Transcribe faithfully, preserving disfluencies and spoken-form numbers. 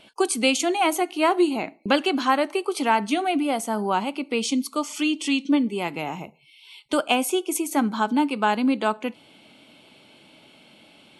कुछ देशों ने ऐसा किया भी है, बल्कि भारत के कुछ राज्यों में भी ऐसा हुआ है कि पेशेंट्स को फ्री ट्रीटमेंट दिया गया है। तो ऐसी किसी संभावना के बारे में डॉक्टर